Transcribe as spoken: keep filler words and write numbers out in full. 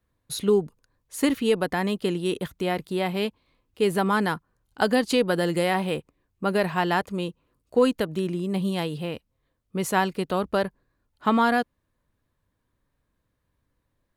اسلوب صرف یہ بتانے کے لیے اختیار کیا ہے کہ زمانہ اگرچہ بدل گیا ہے مگر حالات میں کوئی تبدیلی نہیں آئی ہے مثال کے طور پر ہمارا